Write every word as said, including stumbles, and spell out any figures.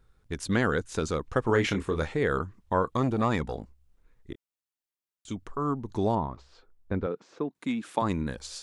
Its merits as a preparation for the hair are undeniable. Superb gloss and a silky fineness.